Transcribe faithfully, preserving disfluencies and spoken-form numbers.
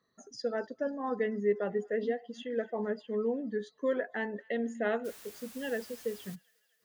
Sera totalement organisé par des stagiaires qui suivent la formation longue de Skoll and M S A V pour soutenir l'association.